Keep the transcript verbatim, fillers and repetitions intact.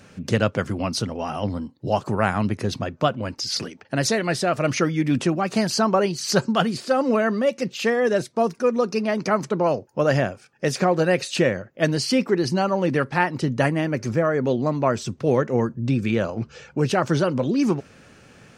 get up every once in a while and walk around because my butt went to sleep. And I say to myself, and I'm sure you do too, why can't somebody, somebody somewhere make a chair that's both good looking and comfortable? Well, they have. It's called an X chair. And the secret is not only their patented dynamic variable lumbar support, or D V L, which offers unbelievable